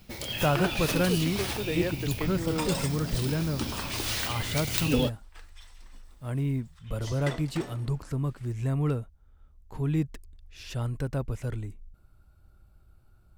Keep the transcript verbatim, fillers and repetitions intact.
कागदपत्रांनी एक दुःखद सत्य समोर ठेवल्यानं आशाच संपल्या आणि भरभराटीची अंधुक चमक विझल्यामुळं खोलीत शांतता पसरली.